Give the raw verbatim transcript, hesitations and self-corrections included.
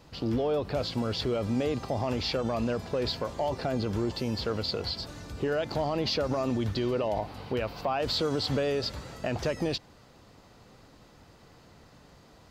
Loyal customers who have made Klahani Chevron their place for all kinds of routine services. Here at Klahani Chevron, we do it all. We have five service bays and technicians